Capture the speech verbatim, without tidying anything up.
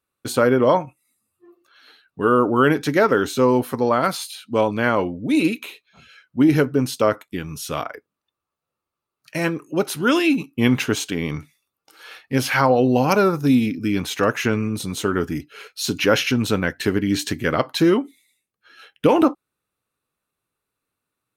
decided, well, we're we're in it together. So for the last, well, now week, we have been stuck inside. And what's really interesting is how a lot of the, the instructions and sort of the suggestions and activities to get up to don't